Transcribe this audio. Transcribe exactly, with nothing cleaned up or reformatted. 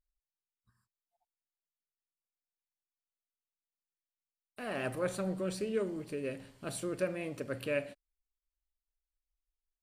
Eh, può essere un consiglio utile, assolutamente, perché